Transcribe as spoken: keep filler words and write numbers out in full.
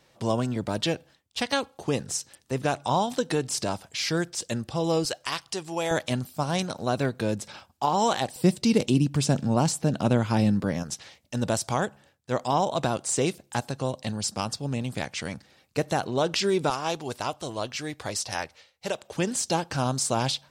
Blowing your budget? Check out Quince. They've got all the good stuff, shirts and polos, activewear, and fine leather goods, all at fifty to eighty percent less than other high-end brands. And the best part? They're all about safe, ethical, and responsible manufacturing. Get that luxury vibe without the luxury price tag. Hit up quince.com slash